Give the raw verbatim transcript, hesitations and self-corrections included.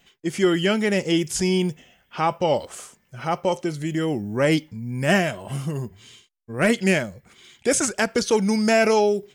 If you're younger than eighteen, hop off. Hop off this video right now. Right now. This is episode numero